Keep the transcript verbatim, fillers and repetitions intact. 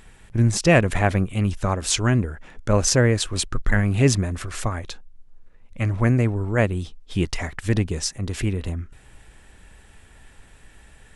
But instead of having any thought of surrender, Belisarius was preparing his men for fight. And when they were ready, he attacked Vitiges and defeated him.